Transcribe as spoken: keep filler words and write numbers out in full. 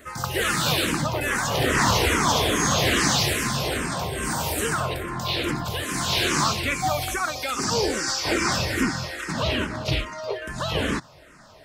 I'll get your shot gun!